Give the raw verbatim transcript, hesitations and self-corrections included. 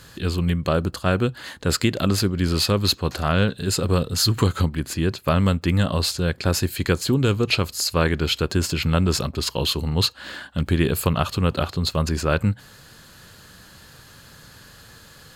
eher so nebenbei betreibe. Das geht alles über dieses Serviceportal, ist aber super kompliziert, weil man Dinge aus der Klassifikation der Wirtschaftszweige des Statistischen Landesamtes raussuchen muss. Ein P D F von achthundertachtundzwanzig Seiten.